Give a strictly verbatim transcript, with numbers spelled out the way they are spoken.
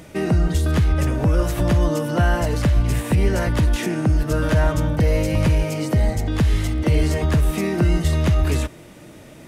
In a world full of lies, you feel like the truth, but I'm dazed and dazed and confused.